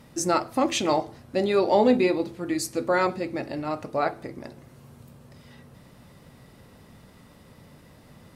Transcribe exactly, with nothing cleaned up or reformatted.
is not functional, then you'll only be able to produce the brown pigment and not the black pigment.